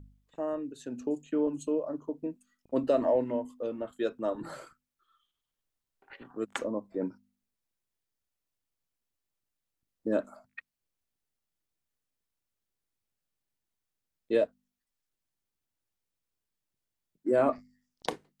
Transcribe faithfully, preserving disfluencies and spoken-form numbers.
fahren, ein bisschen Tokio und so angucken und dann auch noch äh, nach Vietnam. Wird es auch noch gehen. Ja, ja, ja.